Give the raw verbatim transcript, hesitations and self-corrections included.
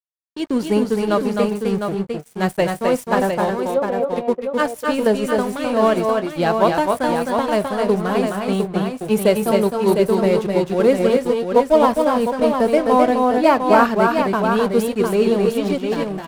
e duzentos e noventa e cinco nas sessões para público. As filas estão maiores e a votação está levando mais tempo. Em sessão no Clube do Médico, por exemplo, a população enfrenta demora e aguarda equipamentos que leiam os digitais.